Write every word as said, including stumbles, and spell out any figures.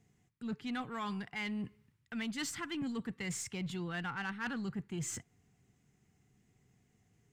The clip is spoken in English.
look, you're not wrong. And I mean, just having a look at their schedule, and I, and I had a look at this